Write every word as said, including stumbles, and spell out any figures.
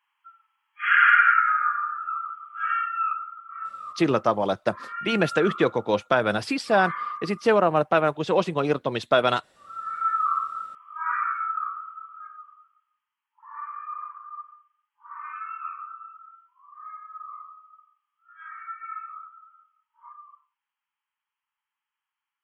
Sillä tavalla, että viimeistä yhtiökokouspäivänä sisään ja sitten seuraavana päivänä, kun se osingon irtomispäivänä